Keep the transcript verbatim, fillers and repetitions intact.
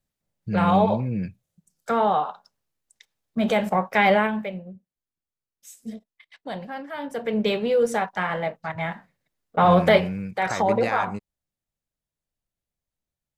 อืแล้วมก็เมแกนฟ็อกกลายร่างเป็นเหมือนค่อนข้างจะเป็นเดวิลซาตานอะไรประมาณเนี้ยอืเราแต่มแต่ถ่ายเขาด้วยความ วิญญาณ